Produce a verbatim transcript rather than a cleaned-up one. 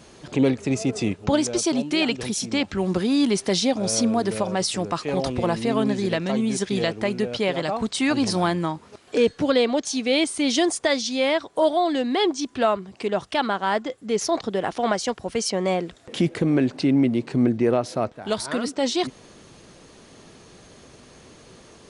Pour les spécialités électricité et plomberie, les stagiaires ont six mois de formation. Par contre, pour la ferronnerie, la menuiserie, la taille de pierre et la couture, ils ont un an. Et pour les motiver, ces jeunes stagiaires auront le même diplôme que leurs camarades des centres de la formation professionnelle. Lorsque le stagiaire